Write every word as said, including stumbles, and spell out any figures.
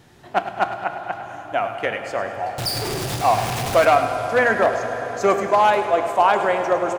No, kidding. Sorry, Paul. Oh, but um, three hundred girls. So if you buy like five Range Rovers